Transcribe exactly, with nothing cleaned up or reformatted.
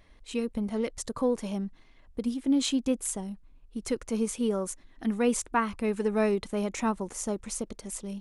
She opened her lips to call to him, but even as she did so, he took to his heels and raced back over the road they had travelled so precipitously.